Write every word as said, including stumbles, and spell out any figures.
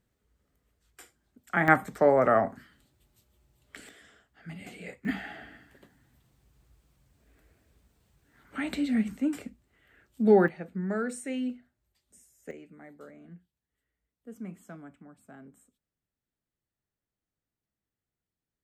I have to pull it out. I'm an idiot. Why did I think? Lord have mercy. Save my brain. This makes so much more sense.